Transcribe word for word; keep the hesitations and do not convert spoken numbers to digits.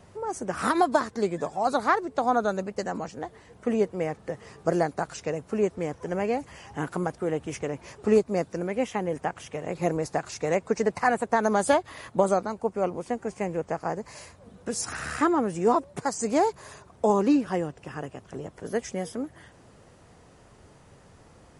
Hammasida hamma baxtligida. Hozir har bitta xonadonda bittadan mashina pul yetmayapti. Birlarni taqish kerak, pul yetmayapti. Nimaga? Qimmat ko'ylak kiyish kerak. Pul yetmayapti. Nimaga? Chanel taqish kerak, Hermes taqish kerak. Ko'chada tanisa, tanimasa, bozordan ko'p yol bo'lsa, Christian Dior taqadi. Biz hammamiz yoppasiga oliy hayotga harakat qilyapmiz-da, tushunyapsizmi?